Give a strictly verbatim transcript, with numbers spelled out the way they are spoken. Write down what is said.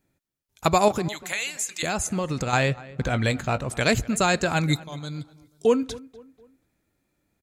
Aber auch in U K sind die ersten Model drei mit einem Lenkrad auf der rechten Seite angekommen und